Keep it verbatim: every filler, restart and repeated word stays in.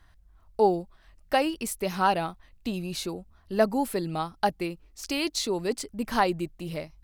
ਉਹ ਕਈ ਇਸ਼ਤਿਹਾਰਾਂ, ਟੀਵੀ ਸ਼ੋਅ, ਲਘੂ ਫ਼ਿਲਮਾਂ ਅਤੇ ਸਟੇਜ ਸ਼ੋਅ ਵਿੱਚ ਦਿਖਾਈ ਦਿੱਤੀ ਹੈ।